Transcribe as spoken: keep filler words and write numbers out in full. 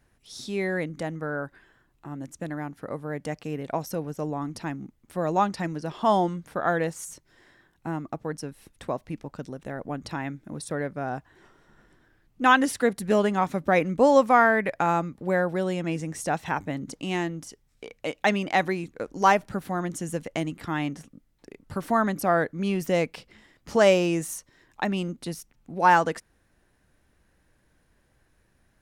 here in Denver um, that's been around for over a decade. It also was a long time, for a long time was a home for artists. Um, upwards of twelve people could live there at one time. It was sort of a nondescript building off of Brighton Boulevard um, where really amazing stuff happened. And I mean, every live performances of any kind, performance art, music, plays, I mean, just wild experience.